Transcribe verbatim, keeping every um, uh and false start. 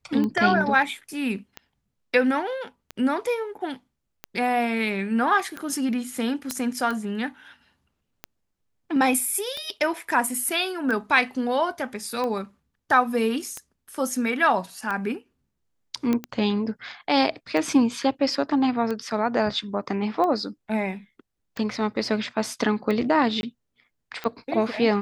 Então, eu Entendo. acho que eu não, não tenho. com- é, não acho que conseguiria ir cem por cento sozinha. Mas se eu ficasse sem o meu pai com outra pessoa, talvez fosse melhor, sabe? Entendo. É, porque assim, se a pessoa tá nervosa do seu lado, ela te bota nervoso. É. Tem que ser uma pessoa que te faça tranquilidade, tipo, com Pois é. confiança.